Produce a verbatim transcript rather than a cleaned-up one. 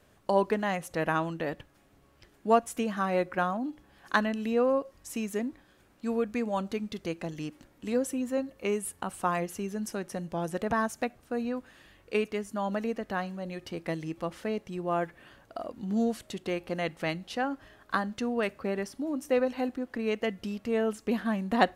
organized around it. What's the higher ground? And in Leo season, you would be wanting to take a leap. Leo season is a fire season, so it's in positive aspect for you. It is normally the time when you take a leap of faith. You are uh, moved to take an adventure, and two Aquarius moons, they will help you create the details behind that